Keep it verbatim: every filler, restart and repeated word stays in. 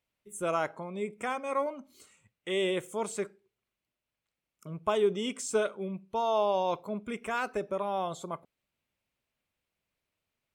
con il Camerun e forse un paio di X un po' complicate, però insomma